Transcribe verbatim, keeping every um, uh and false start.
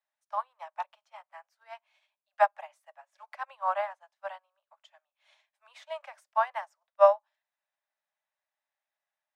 stojí na parkete a tancuje iba pre seba, s rukami hore a zatvorenými očami. V myšlienkach spojená s hudbou